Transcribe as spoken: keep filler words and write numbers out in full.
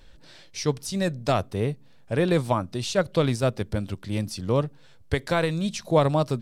și obține date relevante și actualizate pentru clienții lor, pe care nici cu o armată